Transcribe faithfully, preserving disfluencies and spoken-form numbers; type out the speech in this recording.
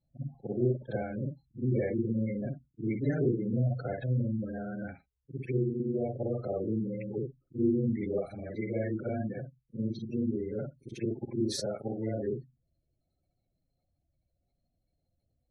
olwokutaano bibiri mwenda ebijambo by'emyaka ataano mu munaana bituulirwa Kabaka Olunyengo birumbirwa amagye ga Uganda n'ekigendererwa eky'okutuusa obulabe